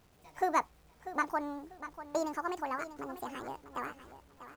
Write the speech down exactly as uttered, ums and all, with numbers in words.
คือแบบบางคนปีนึงเขาก็ไม่ทนแล้วอะมันเสียหายเยอะแต่ว่า